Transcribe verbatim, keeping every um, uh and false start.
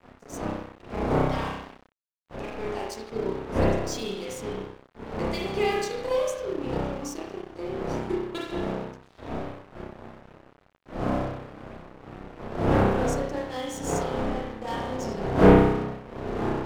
Assim, perguntar, tipo, fatia, assim. Eu tenho que eu te empresto, amiga, pra você aprender. Você tornar isso assim realidade.